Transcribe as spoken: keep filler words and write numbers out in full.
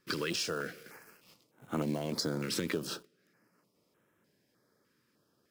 glacier on a mountain, or think of